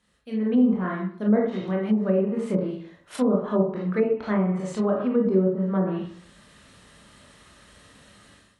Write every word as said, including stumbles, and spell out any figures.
In the meantime, the merchant went his way to the city, full of hope and great plans as to what he would do with his money.